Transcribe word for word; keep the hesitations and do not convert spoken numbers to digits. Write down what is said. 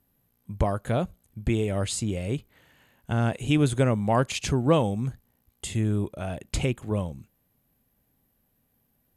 Barca, B A R C A. Uh, he was going to march to Rome to uh, take Rome.